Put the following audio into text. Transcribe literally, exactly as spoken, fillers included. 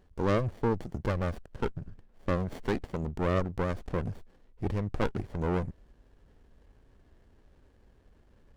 The long folds of the damask curtain, falling straight from the broad brass cornice, hid him partly from the room.